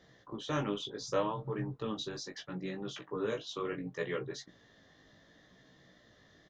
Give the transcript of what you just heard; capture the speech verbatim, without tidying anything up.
Cusanos estaba por entonces expandiendo su poder sobre el interior de Siria.